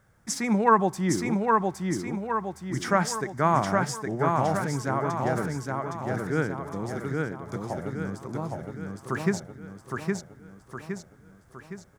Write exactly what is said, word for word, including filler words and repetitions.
seem horrible to you, seem horrible to you, seem horrible to you. We trust that God, we trust that will God work all things out together, all things out together, good of those that are good, the called, those that love Him, for His, for His, for His, for His.